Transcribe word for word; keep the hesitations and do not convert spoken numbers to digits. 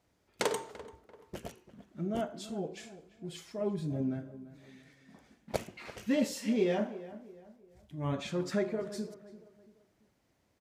And that torch was frozen in there. This here, right, shall we take it over to